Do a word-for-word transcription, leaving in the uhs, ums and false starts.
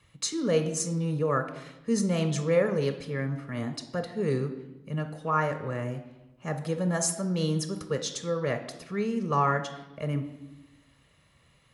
Two ladies in New York whose names rarely appear in print, but who, in a quiet way, have given us the means with which to erect three large and important